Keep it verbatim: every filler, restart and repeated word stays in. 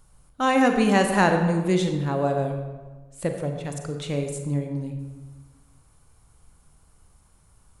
I hope he has had a new vision, however, said Francesco Che sneeringly.